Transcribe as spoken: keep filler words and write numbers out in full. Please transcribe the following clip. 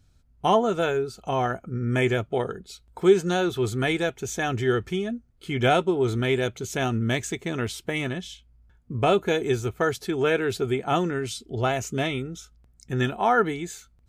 All of those are made-up words. Quiznos was made up to sound European. Qdoba was made up to sound Mexican or Spanish. Boca is the first two letters of the owner's last names. And then Arby's